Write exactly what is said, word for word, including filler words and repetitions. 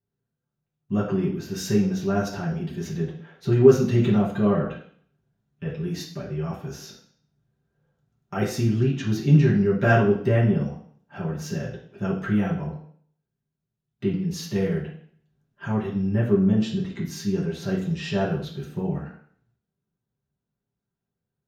Luckily, it was the same as last time he'd visited, so he wasn't taken off guard. At least by the office. "I see Leech was injured in your battle with Daniel," Howard said, without preamble. Damien stared. Howard had never mentioned that he could see other Siphon shadows before.